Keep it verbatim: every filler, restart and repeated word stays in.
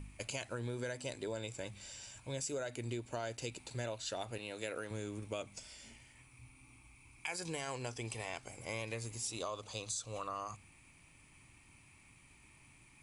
I can't remove it. I can't do anything. I'm going to see what I can do. Probably take it to Metal Shop and, you know, get it removed. But as of now, nothing can happen. And as you can see, all the paint's worn off.